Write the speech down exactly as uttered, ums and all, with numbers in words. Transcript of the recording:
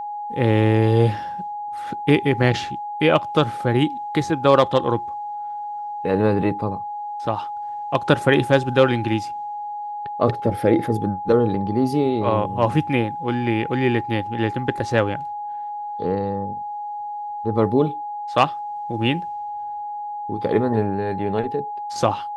إيه ف- ايه إيه ماشي، ايه اكتر فريق كسب دوري ابطال اوروبا؟ ريال مدريد طبعا. صح. اكتر فريق فاز بالدوري الانجليزي؟ اكتر فريق فاز بالدوري الانجليزي اه هو في اتنين، قول لي قول لي الاتنين الاتنين بالتساوي يعني. آه، ليفربول. صح. ومين؟ وتقريبا ال- اليونايتد. صح.